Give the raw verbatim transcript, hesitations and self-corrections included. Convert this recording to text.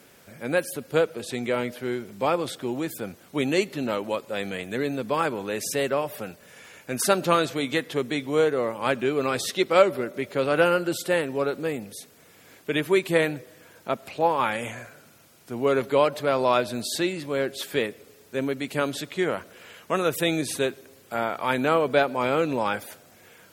And that's the purpose in going through Bible school with them. We need to know what they mean. They're in the Bible. They're said often. And sometimes we get to a big word, or I do, and I skip over it because I don't understand what it means. But if we can apply the Word of God to our lives and see where it's fit, then we become secure. One of the things that uh, I know about my own life,